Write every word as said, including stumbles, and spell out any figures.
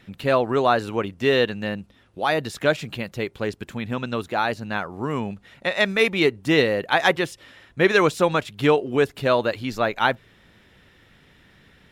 and Cale realizes what he did, and then why a discussion can't take place between him and those guys in that room. And, and maybe it did. I, I just – maybe there was so much guilt with Cale that he's like, I've